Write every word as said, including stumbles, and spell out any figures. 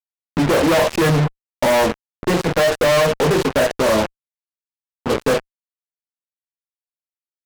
you've got the option of this is best of or this is best of.